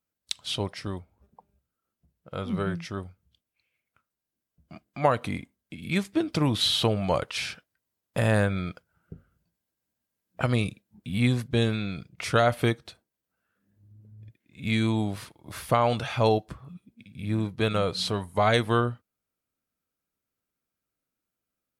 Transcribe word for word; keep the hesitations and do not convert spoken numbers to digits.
So true. That's mm-hmm. very true. Marky, you've been through so much, and I mean, you've been trafficked, you've found help, you've been a survivor.